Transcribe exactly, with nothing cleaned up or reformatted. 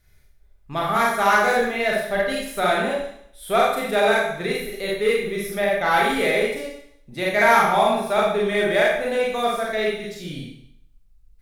महासागर में स्फटिक सन स्वच्छ जलक दृश्य एतेक विस्मयकारी अछि जेकरा हम शब्द में व्यक्त नहि कऽ सकैत छी।